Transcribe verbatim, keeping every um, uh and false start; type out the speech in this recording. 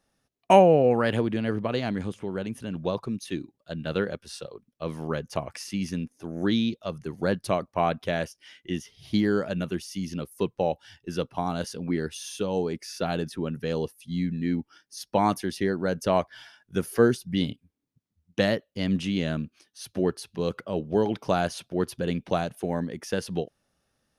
All right, how we doing, everybody? I'm your host, Will Reddington, and welcome to another episode of Red Talk. Season three of the Red Talk podcast is here. Another season of football is upon us, and we are so excited to unveil a few new sponsors here at Red Talk. The first being BetMGM Sportsbook, a world-class sports betting platform accessible